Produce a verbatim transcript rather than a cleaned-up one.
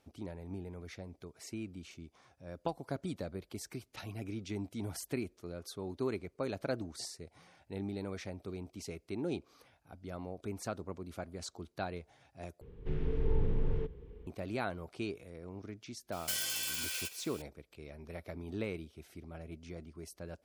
nel millenovecentosedici, eh, poco capita perché scritta in agrigentino stretto dal suo autore, che poi la tradusse nel millenovecentoventisette. E noi abbiamo pensato proprio di farvi ascoltare eh, italiano, che è un regista d'eccezione, perché è Andrea Camilleri che firma la regia di questa adattazione.